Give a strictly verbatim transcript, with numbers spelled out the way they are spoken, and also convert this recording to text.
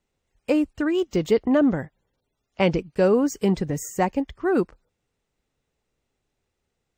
a three-digit number, and it goes into the second group.